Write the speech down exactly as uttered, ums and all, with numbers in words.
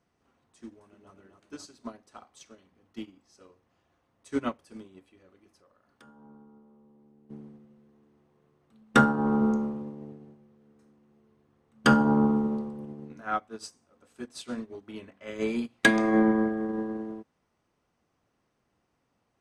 to one another. Now, this is my top string, a D, so tune up to me if you have a guitar. Now this, the fifth string will be an A.